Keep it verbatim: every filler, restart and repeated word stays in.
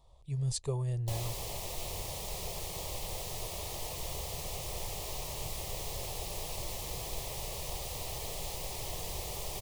You must go in now.